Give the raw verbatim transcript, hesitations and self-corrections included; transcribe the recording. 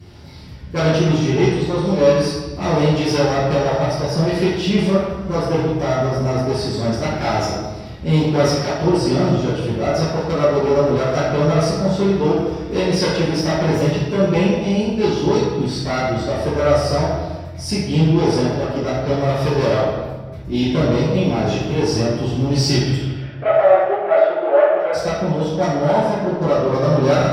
Garantir os direitos das mulheres, além de zelar pela participação efetiva das deputadas nas decisões da Casa. Em quase quatorze anos de atividades, a Procuradoria da Mulher da Câmara se consolidou e a iniciativa está presente também em dezoito estados da Federação, seguindo o exemplo aqui da Câmara Federal, e também em mais de trezentos municípios. Para falar um pouco mais sobre o órgão, já está conosco a nova Procuradora da Mulher,